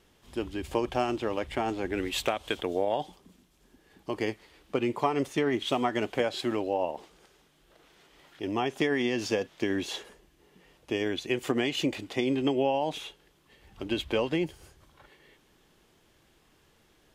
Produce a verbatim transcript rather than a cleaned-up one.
the, the photons or electrons are going to be stopped at the wall. Okay, but in quantum theory, some are going to pass through the wall. And my theory is that there's there's information contained in the walls of this building.